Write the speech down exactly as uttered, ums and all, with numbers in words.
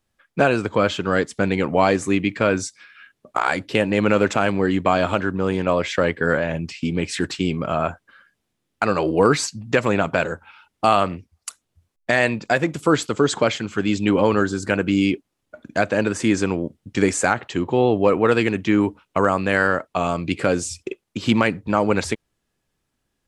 That is the question, right? Spending it wisely, because I can't name another time where you buy a hundred million dollar striker and he makes your team, uh, I don't know, worse, definitely not better. Um, and I think the first, the first question for these new owners is going to be at the end of the season, do they sack Tuchel? What, what are they going to do around there? Um, because he might not win a single